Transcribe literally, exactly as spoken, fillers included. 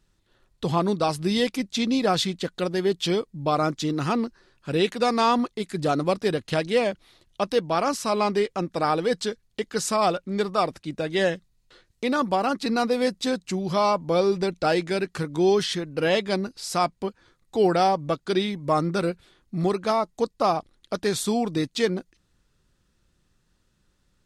ਤੁਹਾਨੂੰ ਦੱਸ ਦਈਏ ਕਿ ਚੀਨੀ ਰਾਸ਼ੀ ਚੱਕਰ ਦੇ ਵਿੱਚ ਬਾਰਾਂ ਚਿੰਨ੍ਹ ਹਨ। ਹਰੇਕ ਦਾ ਨਾਮ ਇੱਕ ਜਾਨਵਰ 'ਤੇ ਰੱਖਿਆ ਗਿਆ ਹੈ ਅਤੇ ਬਾਰਾਂ ਸਾਲਾਂ ਦੇ ਅੰਤਰਾਲ ਵਿੱਚ ਇੱਕ ਸਾਲ ਨਿਰਧਾਰਤ ਕੀਤਾ ਗਿਆ ਹੈ। ਇਹਨਾਂ ਬਾਰਾਂ ਚਿੰਨ੍ਹਾਂ ਦੇ ਵਿੱਚ ਚੂਹਾ, ਬਲਦ, ਟਾਈਗਰ, ਖਰਗੋਸ਼, ਡਰੈਗਨ, ਸੱਪ, ਘੋੜਾ, ਬੱਕਰੀ, ਬਾਂਦਰ, ਮੁਰਗਾ, ਕੁੱਤਾ ਅਤੇ ਸੂਰ ਦੇ ਚਿੰਨ੍ਹ